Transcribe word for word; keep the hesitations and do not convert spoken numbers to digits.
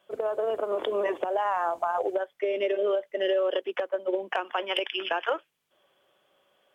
Urte bat esan duzun bezala, ba, udazkenero, udazkenero errepikatzen dugun kanpainarekin gatoz.